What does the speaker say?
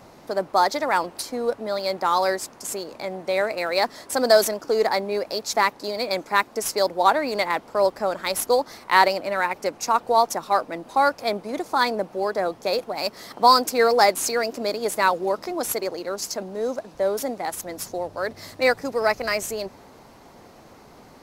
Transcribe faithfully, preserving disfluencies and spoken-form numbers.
with a budget around two million dollars to see in their area. Some of those include a new H V A C unit and practice field water unit at Pearl Cone High School, adding an interactive chalk wall to Hartman Park, and beautifying the Bordeaux Gateway. A volunteer-led steering committee is now working with city leaders to move those investments forward. Mayor Cooper recognized the